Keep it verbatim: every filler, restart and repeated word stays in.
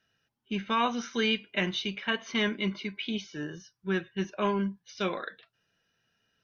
He falls asleep and she cuts him into pieces with his own sword.